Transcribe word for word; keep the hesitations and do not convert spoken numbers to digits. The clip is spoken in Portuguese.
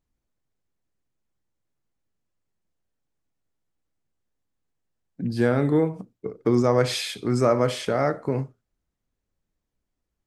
Django usava, ch- usava Chaco.